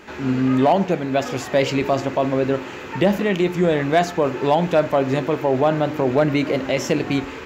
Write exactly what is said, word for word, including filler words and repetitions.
long-term investors, especially first of all, Mohinder, definitely if you are an investor long-term, for example, for one month, for one week in S L P,